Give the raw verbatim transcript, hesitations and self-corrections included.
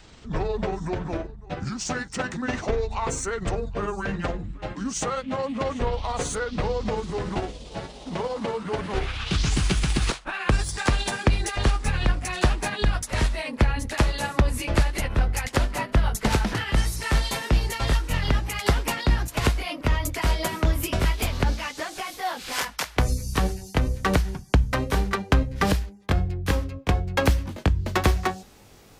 No, no, no, no. You say take me home, I said no, Perignon. You said no, no, no, I said no, no, no, no. No, no, no, no.